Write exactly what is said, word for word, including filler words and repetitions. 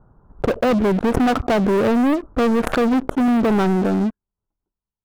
ke eble ĝismortabueno povus trovi tiun demandon.